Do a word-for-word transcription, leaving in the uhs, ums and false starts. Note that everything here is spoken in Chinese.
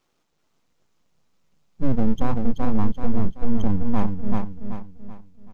日本昭和昭和昭和中正道